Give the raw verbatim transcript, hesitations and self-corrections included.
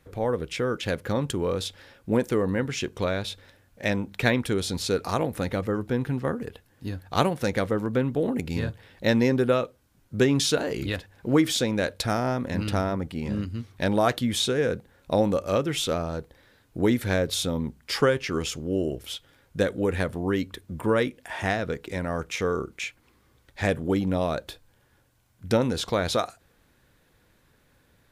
part of a church have come to us, went through our membership class, and came to us and said, I don't think I've ever been converted. Yeah. I don't think I've ever been born again, yeah. and ended up being saved. Yeah. We've seen that time and mm-hmm. time again. Mm-hmm. And like you said, on the other side, we've had some treacherous wolves that would have wreaked great havoc in our church had we not done this class. I,